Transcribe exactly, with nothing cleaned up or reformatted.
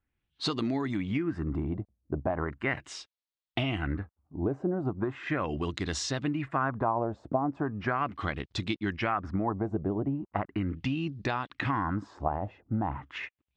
So the more you use Indeed, the better it gets. And listeners of this show will get a seventy-five dollars sponsored job credit to get your jobs more visibility at Indeed.com slash match.